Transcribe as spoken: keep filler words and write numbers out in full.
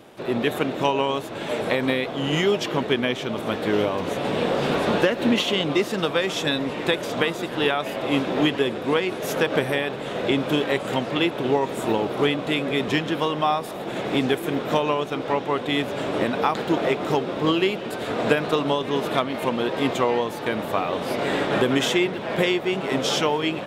in different colors and a huge combination of materials. That machine, this innovation, takes basically us in with a great step ahead into a complete workflow, printing a gingival mask in different colors and properties, and up to a complete dental models coming from intraoral scan files. The machine paving and showing